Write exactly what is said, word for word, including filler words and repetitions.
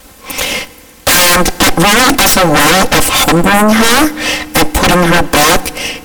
And really as a way of humbling her and putting her back